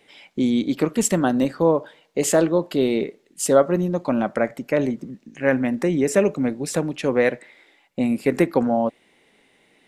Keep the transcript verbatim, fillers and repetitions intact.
Y, y creo que este manejo es algo que se va aprendiendo con la práctica li- realmente y es algo que me gusta mucho ver en gente como